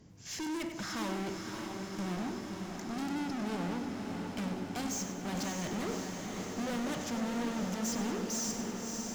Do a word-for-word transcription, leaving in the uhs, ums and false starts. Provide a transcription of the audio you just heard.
Philip Howe Lily Liu and S. Rajaratnam. You are not familiar with these names?